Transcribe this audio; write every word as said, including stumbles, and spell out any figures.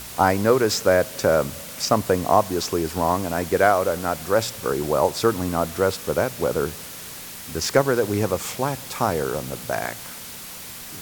I notice that uh, something obviously is wrong, and I get out. I'm not dressed very well, certainly not dressed for that weather. Discover that we have a flat tire on the back.